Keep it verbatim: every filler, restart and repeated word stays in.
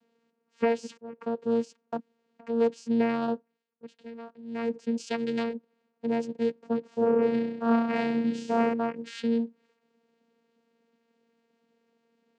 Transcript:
First vocal boost of Apocalypse Now, which came out in nineteen seventy-nine and has an eight point four rating on Sorry Martin Sheen.